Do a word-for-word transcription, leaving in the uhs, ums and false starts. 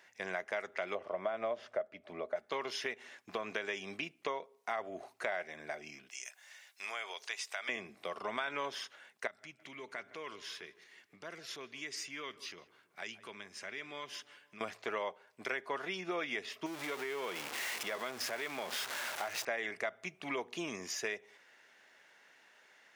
en la carta a los Romanos, capítulo catorce, donde le invito a buscar en la Biblia. Nuevo Testamento, Romanos, capítulo catorce, verso dieciocho. Ahí comenzaremos nuestro recorrido y estudio de hoy y avanzaremos hasta el capítulo quince,